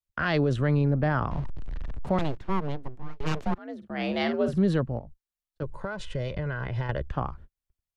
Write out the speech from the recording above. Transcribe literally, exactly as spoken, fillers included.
I was ringing the bell. Corny told me the boy had some on his brain and was miserable. So Crossjay and I had a talk.